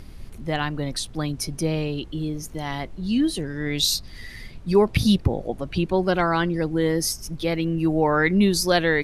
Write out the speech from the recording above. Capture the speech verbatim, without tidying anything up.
that I'm going to explain today is that users, your people, the people that are on your list, getting your newsletter,